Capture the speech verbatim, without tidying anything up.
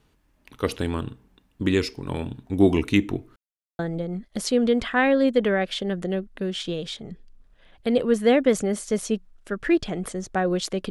kao što imam bilješku na ovom Google Keepu. London assumed entirely the direction of the negotiation, and it was their business to seek for pretenses by which they